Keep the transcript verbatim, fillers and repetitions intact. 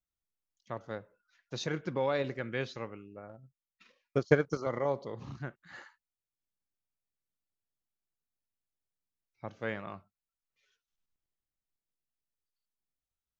مش عارف ايه. انت شربت بواقي اللي كان بيشرب ال... انت شربت ذراته. حرفيا اه.